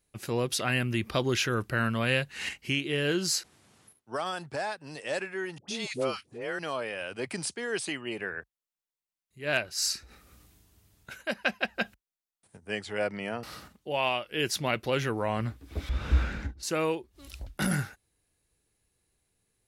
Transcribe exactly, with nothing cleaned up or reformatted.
Phillips. I am the publisher of Paranoia. He is Ron Patton, editor-in-chief of Paranoia, the conspiracy reader. Yes. Thanks for having me on. Well, it's my pleasure, Ron. So,